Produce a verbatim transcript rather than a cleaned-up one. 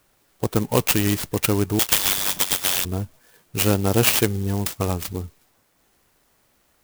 Potem oczy jej spoczęły długie, że nareszcie mnie znalazły.